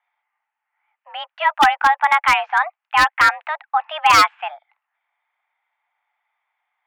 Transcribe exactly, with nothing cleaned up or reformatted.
বিত্তীয় পৰিকল্পনাকাৰীজন তেওঁৰ কামটোত অতি বেয়া আছিল।